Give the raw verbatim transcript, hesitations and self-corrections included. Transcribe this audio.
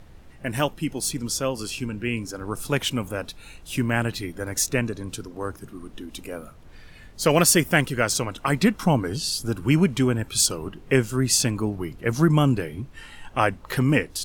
and help people see themselves as human beings and a reflection of that humanity then extended into the work that we would do together. So I want to say thank you guys so much. I did promise that we would do an episode every single week. Every Monday, I'd commit